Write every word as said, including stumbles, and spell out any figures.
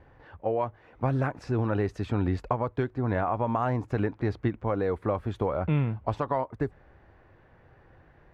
over, hvor lang tid hun har læst til journalist, og hvor dygtig hun er, og hvor meget hendes talent bliver spildt på at lave fluff-historier. Mm. Og så går det